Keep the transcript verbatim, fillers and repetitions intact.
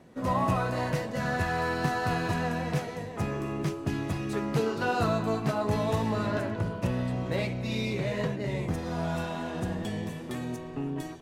More than a dime. Took the love of my woman to make the ending.